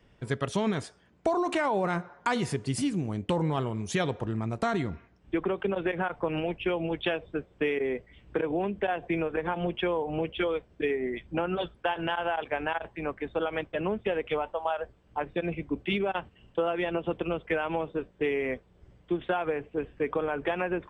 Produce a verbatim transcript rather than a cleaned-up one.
de personas, por lo que ahora hay escepticismo en torno a lo anunciado por el mandatario. Yo creo que nos deja con mucho, muchas este, preguntas y nos deja mucho, mucho, este, no nos da nada al ganar, sino que solamente anuncia de que va a tomar acción ejecutiva. Todavía nosotros nos quedamos, este, tú sabes, este, con las ganas de escuchar